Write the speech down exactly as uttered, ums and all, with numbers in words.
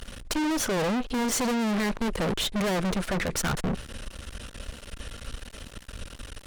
Two minutes later, he was sitting in a hackney coach, driving to Frederikshavn.